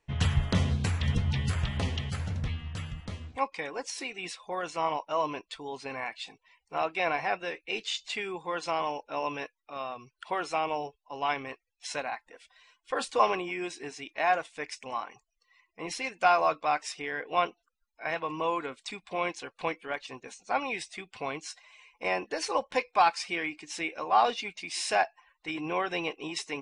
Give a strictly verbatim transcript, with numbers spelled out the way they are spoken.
Okay, let's see these horizontal element tools in action. Now again, I have the H two horizontal element, um, horizontal alignment set active. First tool I'm going to use is the Add a Fixed Line. And you see the dialog box here. One, I have a mode of two points or point direction distance. I'm going to use two points. And this little pick box here, you can see, allows you to set the northing and easting